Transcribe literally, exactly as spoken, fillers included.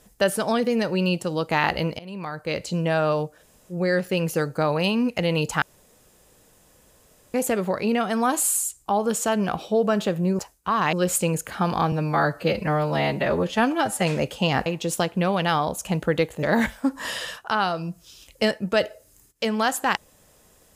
That's the only thing that we need to look at in any market to know where things are going at any time. Like I said before, you know, unless all of a sudden a whole bunch of new listings come on the market in Orlando, which I'm not saying they can't, I just like no one else can predict there. um, but unless that